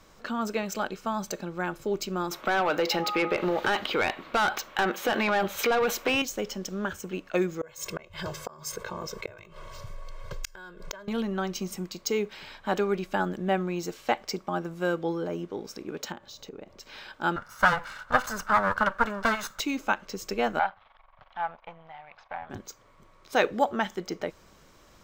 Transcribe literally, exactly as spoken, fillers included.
Cars are going slightly faster, kind of around forty miles per hour, they tend to be a bit more accurate, but um, certainly around slower speeds they tend to massively overestimate how fast the cars are going. Um, Daniel in nineteen seventy-two had already found that memory is affected by the verbal labels that you attach to it. Um, so Lofton's panel are kind of putting those two factors together um, in their experiment. So what method did they